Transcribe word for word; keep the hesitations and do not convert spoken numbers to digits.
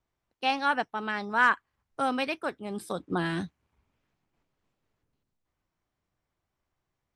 แกล้งอ้อแบบประมาณว่าเออไม่ได้กดเงินสดมา